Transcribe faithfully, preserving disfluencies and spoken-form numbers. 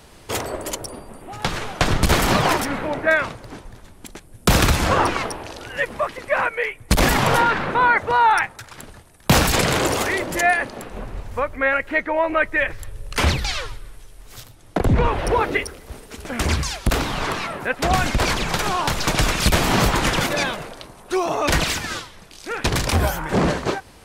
Uniform down! They fucking got me! Firefly! He's dead! Fuck, man, I can't go on like this! Oh, watch it! That's one! Down!